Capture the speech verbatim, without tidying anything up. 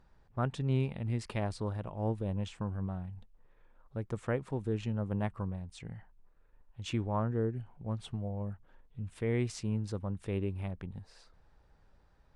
Montagny and his castle had all vanished from her mind, like the frightful vision of a necromancer, and she wandered once more in fairy scenes of unfading happiness.